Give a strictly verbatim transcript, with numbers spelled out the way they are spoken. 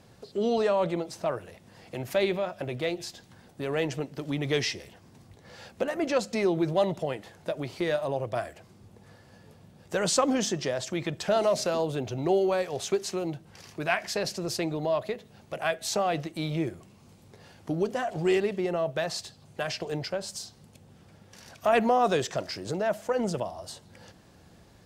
all the arguments thoroughly in favour and against the arrangement that we negotiate. But let me just deal with one point that we hear a lot about. There are some who suggest we could turn ourselves into Norway or Switzerland with access to the single market, but outside the E U. But would that really be in our best national interests? I admire those countries, and they're friends of ours.